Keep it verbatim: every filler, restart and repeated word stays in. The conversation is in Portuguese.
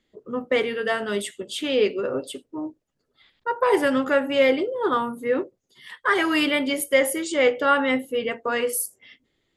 no período da noite contigo? Eu, tipo, rapaz, eu nunca vi ele não, viu? Aí o William disse desse jeito, ó, minha filha, pois.